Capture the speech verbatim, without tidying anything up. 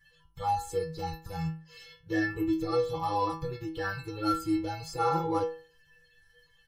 kelas sejahtera. Dan berbicara soal pendidikan generasi bangsa, what